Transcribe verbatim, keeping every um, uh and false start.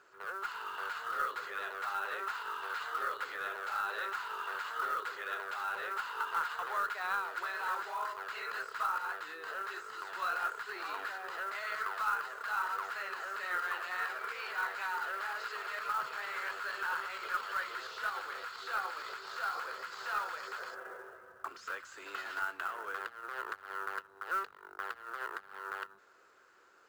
Girl, look at that body. Girl, look at that body. Girl, look at that body. I work out when I walk in the spot. This is what I see. Everybody stops and staring at me. I got passion in my pants and I ain't afraid to show it, show it, show it, show it. I'm sexy and I know it.